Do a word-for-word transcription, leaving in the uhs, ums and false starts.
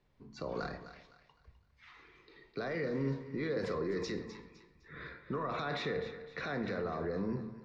走来。来人越走越近，努尔哈赤看着老人